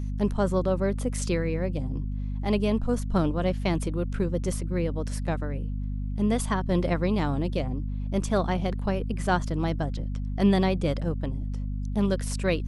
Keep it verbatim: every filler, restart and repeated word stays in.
and puzzled over its exterior again, and again postponed what I fancied would prove a disagreeable discovery. And this happened every now and again, until I had quite exhausted my budget, and then I did open it, and looked straight